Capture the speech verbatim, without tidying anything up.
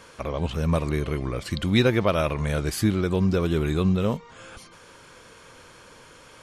vamos a llamarle irregular, si tuviera que pararme a decirle dónde va a llover y dónde no,